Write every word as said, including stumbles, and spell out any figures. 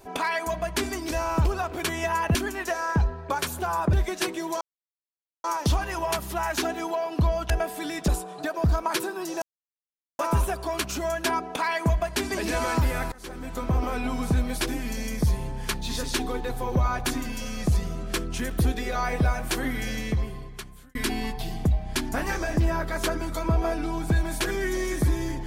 Pie what but now. Pull up in the yard, Trinidad. Backstab, nigga jiggy one. Shawty won't fly, shawty won't go. Them a feel it just, they won't come out to me now. What is the control now? Pie what but now. And them a near cause me come mama losing me steezy. She said she got there for what easy. Trip to the island, free me, freaky. And them a near cause me come mama losing me steezy.